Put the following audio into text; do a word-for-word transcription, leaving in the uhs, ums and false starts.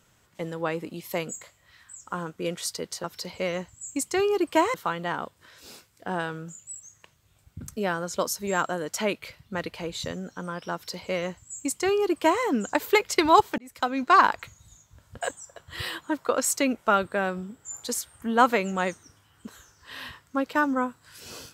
in the way that you think. I'd be interested to love to hear. He's doing it again. Find out. Um, yeah, there's lots of you out there that take medication, and I'd love to hear. He's doing it again. I flicked him off and he's coming back. I've got a stink bug um, just loving my my camera.